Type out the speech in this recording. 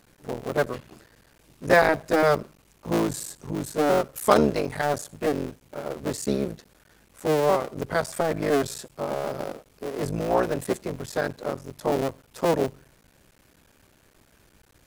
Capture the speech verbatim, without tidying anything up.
or whatever, that uh, whose, whose uh, funding has been uh, received for the past five years uh, is more than fifteen percent of the total, total